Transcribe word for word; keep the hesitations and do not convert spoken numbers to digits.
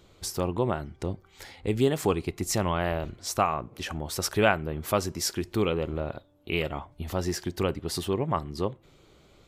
questo argomento, e viene fuori che Tiziano è, sta, diciamo, sta scrivendo in fase di scrittura del, era in fase di scrittura di questo suo romanzo,